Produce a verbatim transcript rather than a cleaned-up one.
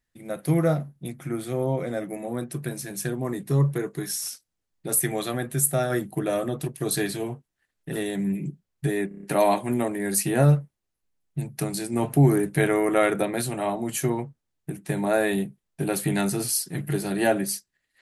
asignatura. Incluso en algún momento pensé en ser monitor, pero pues lastimosamente estaba vinculado en otro proceso em, de trabajo en la universidad, entonces no pude, pero la verdad me sonaba mucho el tema de, de las finanzas empresariales.